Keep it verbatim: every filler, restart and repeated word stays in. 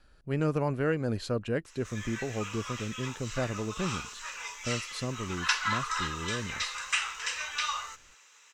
We know that on very many subjects, different people hold different and incompatible opinions. Hence, some beliefs must be erroneous.